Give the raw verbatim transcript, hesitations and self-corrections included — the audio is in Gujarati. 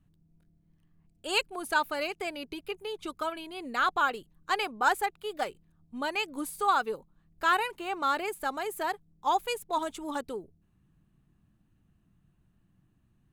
એક મુસાફરે તેની ટિકિટની ચૂકવણીની ના પાડી અને બસ અટકી ગઈ. મને ગુસ્સો આવ્યો કારણ કે મારે સમયસર ઓફિસ પહોંચવું હતું.